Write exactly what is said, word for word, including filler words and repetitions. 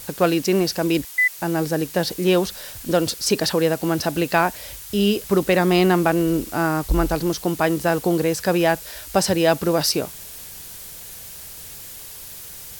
s'actualitzin i es canviïn. En els delictes lleus doncs, sí que s'hauria de començar a aplicar i properament em van eh, comentar els meus companys del Congrés que aviat passaria a aprovació.